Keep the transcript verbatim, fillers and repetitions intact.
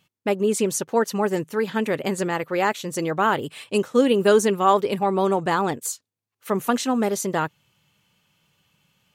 Magnesium supports more than three hundred enzymatic reactions in your body, including those involved in hormonal balance. From Functional Medicine Doc.